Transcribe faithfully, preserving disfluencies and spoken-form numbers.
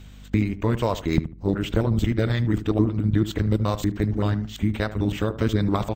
B. Poitoski, Hogerstellen Sie den Angriff geluden Dutsken mit Nazi Pinguin Ski Capital Sharpes in Rafa.